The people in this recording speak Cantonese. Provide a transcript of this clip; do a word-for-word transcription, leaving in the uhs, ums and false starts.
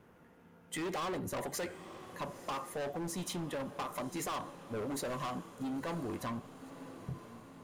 主打零售服飾及百貨公司簽賬百分之三無上限現金回贈